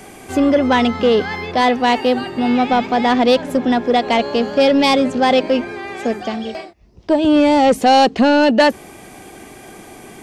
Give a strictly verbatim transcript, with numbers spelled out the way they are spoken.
Singer ਬਣ ਕੇ ਘਰ ਪਾ ਕੇ ਮੰਮਾ ਪਾਪਾ ਦਾ ਹਰੇਕ ਸੁਪਨਾ ਪੂਰਾ ਕਰਕੇ ਫਿਰ ਮੈਰਿਜ ਬਾਰੇ ਕੋਈ ਸੋਚਾਂਗੇ। ਕਈ ਐਸਾ ਥਾਂ ਦੱਸ